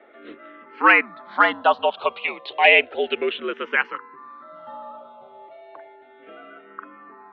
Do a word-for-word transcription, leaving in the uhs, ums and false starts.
Friend, friend does not compute. I am called Emotionless Assassin.